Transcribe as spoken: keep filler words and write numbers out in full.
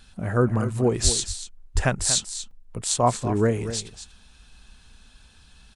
I heard my voice, tense, but softly raised.